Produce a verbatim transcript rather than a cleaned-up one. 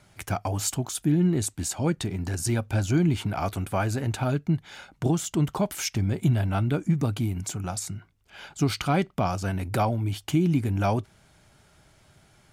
Der Ausdruckswillen ist bis heute in der sehr persönlichen Art und Weise enthalten, Brust- und Kopfstimme ineinander übergehen zu lassen. So streitbar seine gaumig-kehligen Laute